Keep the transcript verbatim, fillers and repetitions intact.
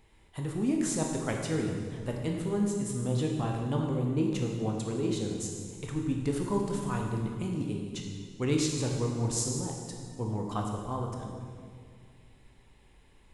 And if we accept the criterion that influence is measured by the number and nature of one's relations, it would be difficult to find in any age relations that were more select or more cosmopolitan.